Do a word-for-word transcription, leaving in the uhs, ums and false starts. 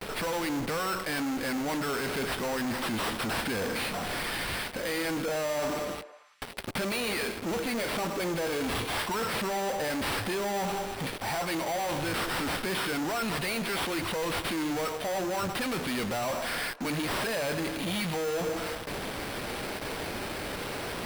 throwing dirt and, and wonder if it's going to, to stick. And uh, to me, looking at something that is scriptural and still having all of this suspicion runs dangerously close to what Paul warned Timothy about when he said, evil